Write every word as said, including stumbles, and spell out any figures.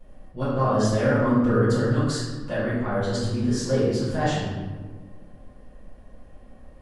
What law is there among birds or nooks that requires us to be the slaves of fashion?